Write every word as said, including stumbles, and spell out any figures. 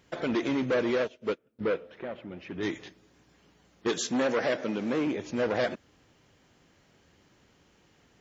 happened to anybody else but, but Councilman Shadid. It's never happened to me. It's never happened